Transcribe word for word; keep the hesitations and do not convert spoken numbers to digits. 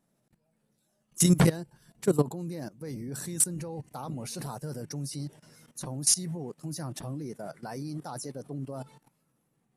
今天，这座宫殿位于黑森州达姆施塔特的中心，从西部通向城里的莱茵大街的东端。